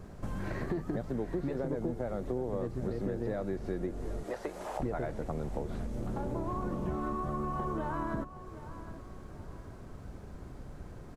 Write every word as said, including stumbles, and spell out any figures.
Merci beaucoup, Sylvain, d'être venu faire un tour euh, au cimetière des C D. Merci. On s'arrête, à attendre une pause.